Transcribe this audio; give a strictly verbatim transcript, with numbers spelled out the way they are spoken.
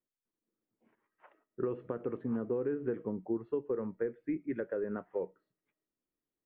Los patrocinadores del concurso fueron Pepsi y la cadena Fox.